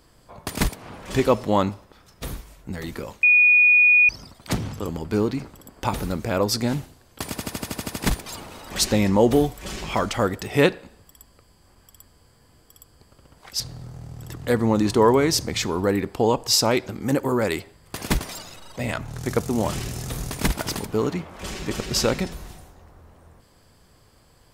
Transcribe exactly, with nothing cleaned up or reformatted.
Pick up one, and there you go. A little mobility, popping them paddles again. We're staying mobile, hard target to hit. Every one of these doorways, make sure we're ready to pull up the sight the minute we're ready. Bam, pick up the one. That's mobility, pick up the second.